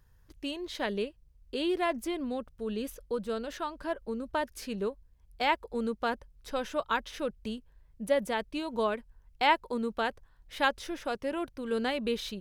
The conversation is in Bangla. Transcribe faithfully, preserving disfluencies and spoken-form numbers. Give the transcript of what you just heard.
তিন সালে এই রাজ্যের মোট পুলিশ ও জনসংখ্যার অনুপাত ছিল এক অনুপাত ছশো আটষট্টি, যা জাতীয় গড় এক অনুপাত সাতশো সতেরোর তুলনায় বেশি।